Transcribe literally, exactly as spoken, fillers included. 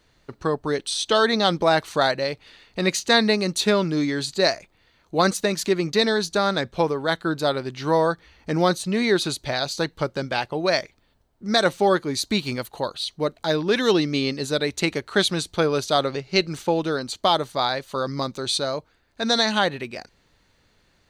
appropriate starting on Black Friday and extending until New Year's Day. Once Thanksgiving dinner is done, I pull the records out of the drawer, and once New Year's has passed, I put them back away. Metaphorically speaking, of course. What I literally mean is that I take a Christmas playlist out of a hidden folder in Spotify for a month or so, and then I hide it again.